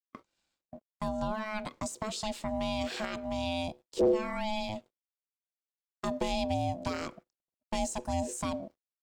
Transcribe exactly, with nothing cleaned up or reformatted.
the Lord, especially for me, had me carry a baby that basically said